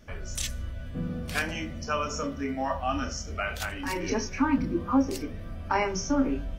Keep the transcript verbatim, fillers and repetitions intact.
Can you tell us something more honest about how you feel? I'm just trying to be positive. I am sorry.